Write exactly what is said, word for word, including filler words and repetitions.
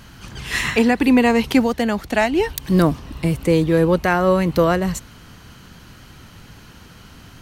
¿Es la primera vez que vota en Australia? No, este, yo he votado en todas las